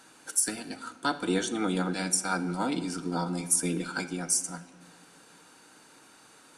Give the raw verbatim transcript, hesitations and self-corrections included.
В-целях по-прежнему является одной из главных целей Агентства.